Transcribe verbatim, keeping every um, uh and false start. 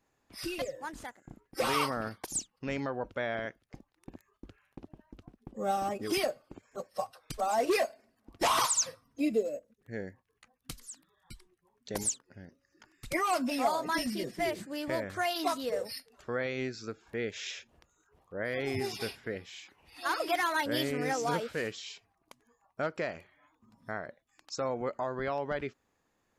One second. Lemur. Lemur, we're back. Right you. here. Oh, fuck. Right here. You do it. Here. Damn it. Right. You're on V R. Almighty fish, we will here. praise fuck you. This. Praise the fish. Praise the fish. I'll get on my praise knees in real life. Praise the fish. Okay. Alright. So, we're, are we all ready?